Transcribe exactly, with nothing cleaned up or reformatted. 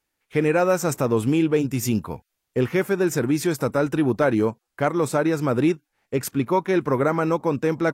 generadas hasta dos mil veinticinco. El jefe del Servicio Estatal Tributario, Carlos Arias Madrid, explicó que el programa no contempla